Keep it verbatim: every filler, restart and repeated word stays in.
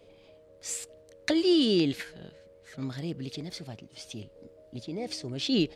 قليل في المغرب اللي تينافسوا في هذا الستيل، اللي تينافسوا ماشي